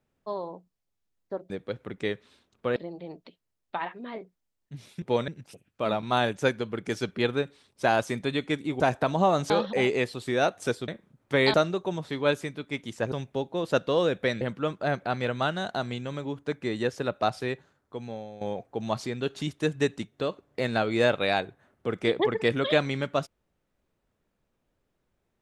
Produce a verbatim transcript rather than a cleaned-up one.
o Después, porque por ahí sorprendente, para mal. ponen para mal, exacto, porque se pierde. O sea, siento yo que igual, o sea, estamos avanzando Ajá. eh, en sociedad, se supone, pero tanto como si igual siento que quizás un poco, o sea, todo depende. Por ejemplo, a, a mi hermana, a mí no me gusta que ella se la pase como, como haciendo chistes de TikTok en la vida real, porque, porque es lo que a mí me pasa